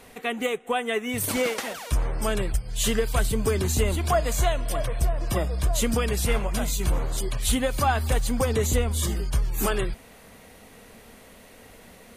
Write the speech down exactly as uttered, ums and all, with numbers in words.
Kande kwanya this year. Money, she le fa chimbwene shemo. Chimbwene shemo. Yeah, chimbwene shemo. She le fa chimbwene shemo. Money.